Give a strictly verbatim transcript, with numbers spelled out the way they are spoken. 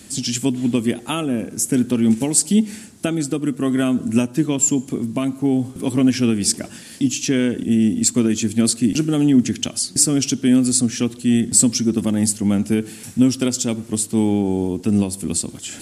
znaczy w odbudowie, ale z terytorium Polski. Tam jest dobry program dla tych osób w Banku Ochrony Środowiska. Idźcie i, i składajcie wnioski, żeby nam nie uciekł czas. Są jeszcze pieniądze, są środki, są przygotowane instrumenty. No już teraz trzeba po prostu ten los wylosować.